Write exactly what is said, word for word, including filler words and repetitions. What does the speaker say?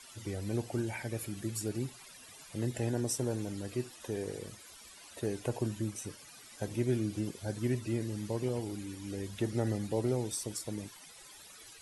وبيعملوا كل حاجة في البيتزا دي. ان انت هنا مثلا لما جيت تاكل بيتزا هتجيب الدقيق هتجيب الدقيق من بره والجبنة من بره والصلصة من